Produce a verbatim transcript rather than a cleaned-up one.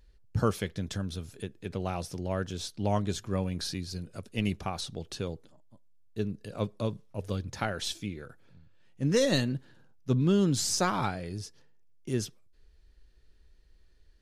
perfect in terms of it, it allows the largest, longest growing season of any possible tilt in of, of, of the entire sphere. And then the moon's size is